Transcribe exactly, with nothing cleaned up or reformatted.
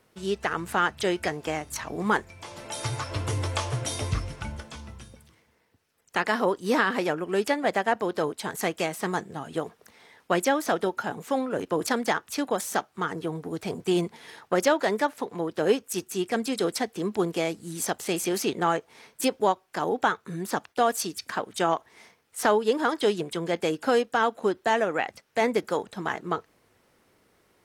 以淡化最近嘅醜聞。大家好，以下係由陸女真為大家報道詳細嘅新聞內容。維州受到強風雷暴侵襲，超過十萬用戶停電。維州緊急服務隊截至今朝早七點半嘅二十四小時內，接獲九百五十多次求助。受影響最嚴重嘅地區包括 Ballarat、Bendigo 同埋麥